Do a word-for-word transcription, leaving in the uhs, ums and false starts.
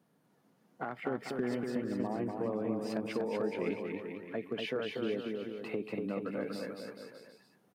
After experiencing the mind-blowing sensual orgy, Ike was sure he had taken no notice.